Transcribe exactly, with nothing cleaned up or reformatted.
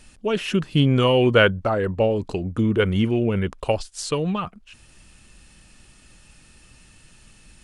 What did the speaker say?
Why should he know that diabolical good and evil when it costs so much?